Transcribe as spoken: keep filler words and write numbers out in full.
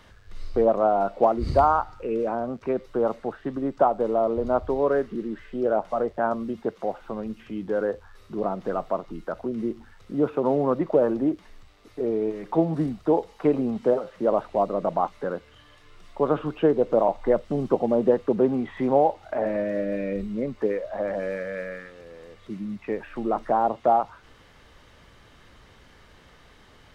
per qualità e anche per possibilità dell'allenatore di riuscire a fare cambi che possono incidere durante la partita. Quindi io sono uno di quelli eh, convinto che l'Inter sia la squadra da battere. Cosa succede però? Che appunto, come hai detto benissimo, eh, niente, eh, si vince sulla carta